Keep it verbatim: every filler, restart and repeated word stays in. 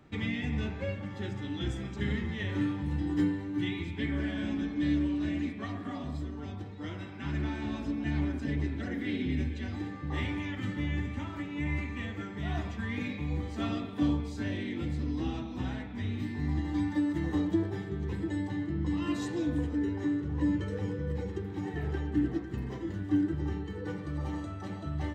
In the bed just to listen to it yell. He's big around the middle and he's broad across the rump, running ninety miles an hour, taking thirty feet a jump. Ain't never been caught, he ain't never been a tree. Some folks say he looks a lot like me. My sleuth.